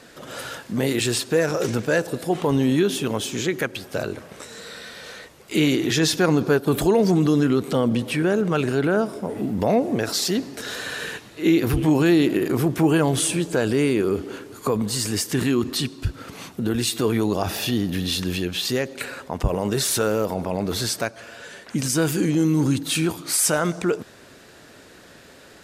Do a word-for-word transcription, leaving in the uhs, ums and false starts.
Mais j'espère ne pas être trop ennuyeux sur un sujet capital. Et j'espère ne pas être trop long. Vous me donnez le temps habituel, malgré l'heure. Bon, merci. Et vous pourrez, vous pourrez ensuite aller, euh, comme disent les stéréotypes de l'historiographie du dix-neuvième siècle, en parlant des sœurs, en parlant de Sestak. Ils avaient une nourriture simple.